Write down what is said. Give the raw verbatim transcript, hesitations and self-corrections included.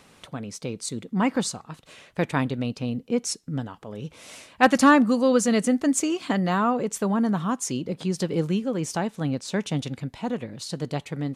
twenty states sued Microsoft for trying to maintain its monopoly. At the time, Google was in its infancy, and now it's the one in the hot seat accused of illegally stifling its search engine competitors to the detriment